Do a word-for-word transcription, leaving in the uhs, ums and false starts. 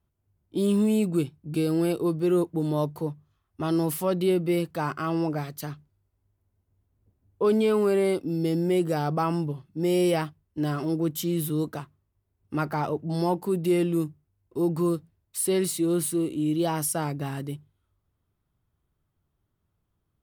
ihu igwe ga-enwe obere okpomọkụ ma n'ụfọdụ ebe ka anwụ ga-acha. Onye nwere mmemme ga-agba mbọ mee ya na ngwụcha izu ụka maka okpomọkụ dị elu ogo selshịọs iri asaa ga-adị.